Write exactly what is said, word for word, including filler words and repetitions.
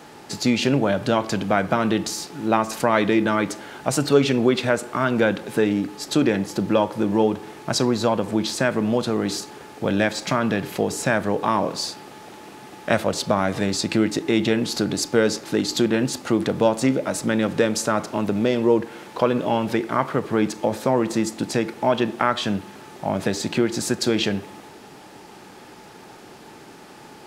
Institution were abducted by bandits last Friday night, a situation which has angered the students to block the road, as a result of which several motorists were left stranded for several hours. Efforts by the security agents to disperse the students proved abortive, as many of them sat on the main road, calling on the appropriate authorities to take urgent action on the security situation.